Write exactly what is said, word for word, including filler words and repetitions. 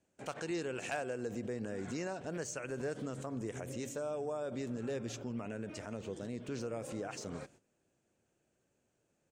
تقرير الحالة الذي بين أيدينا أن استعداداتنا تمضي حثيثة، وبإذن الله باش تكون معنا الامتحانات الوطنية تجرى في أحسن وقت.